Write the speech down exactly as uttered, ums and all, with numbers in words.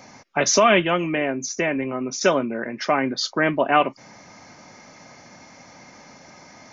I saw a young man standing on the cylinder and trying to scramble out of